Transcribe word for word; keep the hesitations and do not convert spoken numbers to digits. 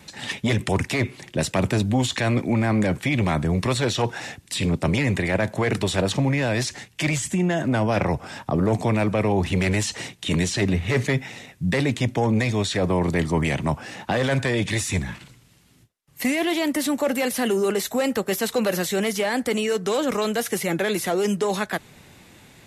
y el por qué las partes buscan una firma de un proceso, sino también entregar acuerdos a las comunidades, Cristina Navarro habló con Álvaro Jiménez, quien es el jefe del equipo negociador del gobierno. Adelante, Cristina. Fidel oyentes, un cordial saludo. Les cuento que estas conversaciones ya han tenido dos rondas que se han realizado en Doha, Qatar.